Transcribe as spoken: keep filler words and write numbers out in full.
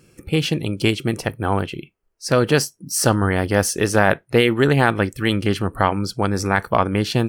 patient engagement technology. So just summary, I guess, is that they really had like three engagement problems. One is lack of automation,